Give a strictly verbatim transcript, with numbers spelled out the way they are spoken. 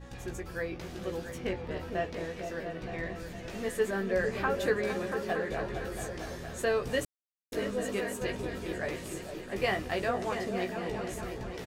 This is a great little tidbit that Eric has written in here. And this is under How to Read with the Tethered Elements. So this things get sticky, he writes. Again, I don't want to make rules.